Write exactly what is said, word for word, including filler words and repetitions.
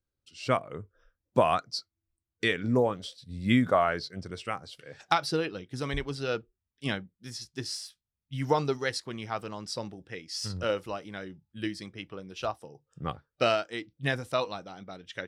show, but it launched you guys into the stratosphere. Absolutely, because I mean, it was a you know this this you run the risk when you have an ensemble piece mm. of like you know losing people in the shuffle. No, but it never felt like that in Bad Education.